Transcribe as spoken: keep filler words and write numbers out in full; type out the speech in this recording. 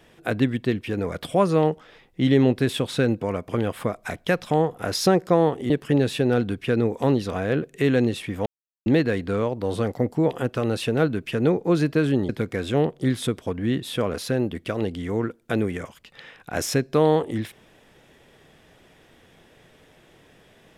a débuté le piano à trois ans. Il est monté sur scène pour la première fois à quatre ans. À cinq ans, il est prix national de piano en Israël et l'année suivante, médaille d'or dans un concours international de piano aux États-Unis. À cette occasion, il se produit sur la scène du Carnegie Hall à New York. À sept ans, il